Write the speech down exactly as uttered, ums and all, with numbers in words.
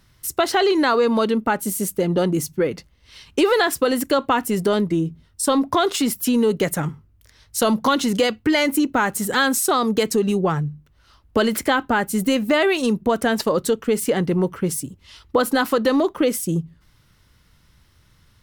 especially now wey modern party system don dey spread. Even as political parties don dey, some countries still no get am. Some countries get plenty parties and some get only one. Political parties dey very important for autocracy and democracy, but na for democracy